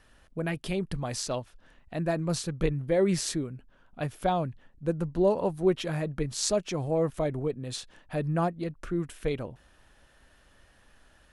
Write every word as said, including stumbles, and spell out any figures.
When I came to myself, and that must have been very soon, I found that the blow of which I had been such a horrified witness had not yet proved fatal.